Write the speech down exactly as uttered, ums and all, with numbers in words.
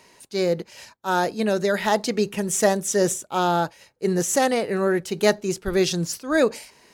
did, uh, you know, there had to be consensus uh, in the Senate in order to get these provisions through.